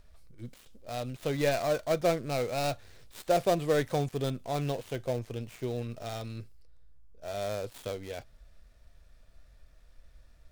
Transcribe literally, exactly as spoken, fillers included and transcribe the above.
Oops. Um, so yeah, I, I don't know. Uh, Stefan's very confident. I'm not so confident, Sean. Um, uh, so yeah.